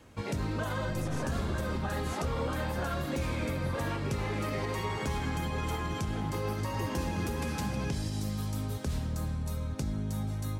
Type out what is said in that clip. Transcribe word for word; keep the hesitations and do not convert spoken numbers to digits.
Immer zusammen, weil so einfach nie vergeht.